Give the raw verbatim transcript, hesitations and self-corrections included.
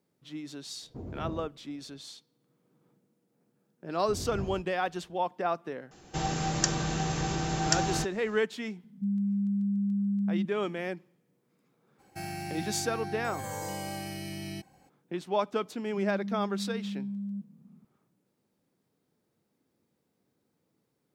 Jesus, and I love Jesus. And all of a sudden one day I just walked out there. And I just said, hey, Richie, how you doing, man? And he just settled down. He just walked up to me and we had a conversation.